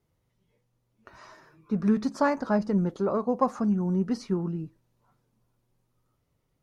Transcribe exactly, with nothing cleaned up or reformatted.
Die Blütezeit reicht in Mitteleuropa von Juni bis Juli.